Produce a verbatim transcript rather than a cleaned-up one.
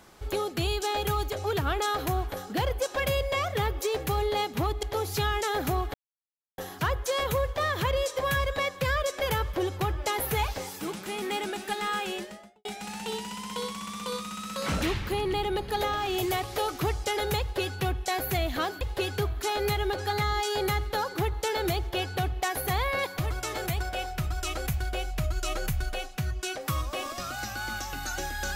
क्यों देवे रोज उल्हाना हो, गर्ज पड़ी न राजी बोले बहुत तो शाना हो। अजय हुटा हरिद्वार में प्यार तेरा फुलकोटा से, दुख नरम कलाई दुख नरम कलाई ना तो घुटन में के टोटा से। हाँ के दुख नरम कलाई ना तो घुटन में के टोटा से।